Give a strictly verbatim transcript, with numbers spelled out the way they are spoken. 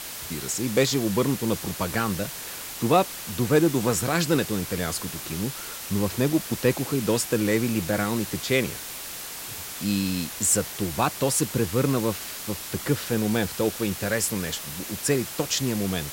и беше обърнато на пропаганда, това доведе до възраждането на италианското кино, но в него потекоха и доста леви либерални течения. И за това то се превърна в, в такъв феномен, в толкова интересно нещо. Оцели точния момент.